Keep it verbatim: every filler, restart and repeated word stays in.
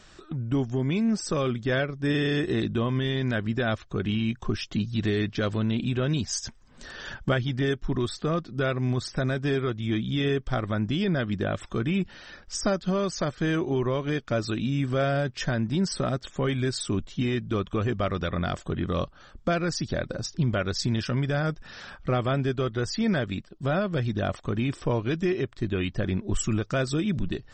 دومین سالگرد اعدام نوید افکاری کشتیگیر جوان ایرانی است. وحید پوراستاد در مستند رادیویی پرونده نوید افکاری صدها صفحه اوراق قضایی و چندین ساعت فایل صوتی دادگاه برادران افکاری را بررسی کرده است. این بررسی نشان می‌دهد روند دادرسی نوید و وحید افکاری فاقد ابتدایی ترین اصول قضایی بوده